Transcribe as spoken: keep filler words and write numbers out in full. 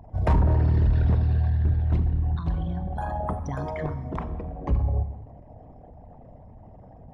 audio buzz dot com